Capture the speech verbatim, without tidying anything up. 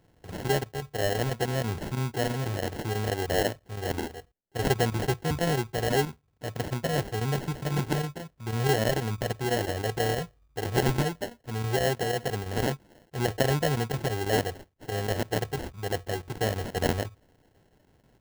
ciertas cadena distinta en la realidad. El setenta y seis por ciento del Taray representa la segunda cifra más alta de un lugar en un partido de la década, tercera más alta en un día de cada terminal en los cuarenta minutos regulares, según las partes de la estadística venezolana.